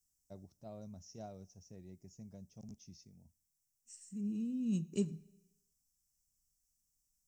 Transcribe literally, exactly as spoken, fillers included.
ha gustado demasiado esa serie, que se enganchó muchísimo. Sí, eh,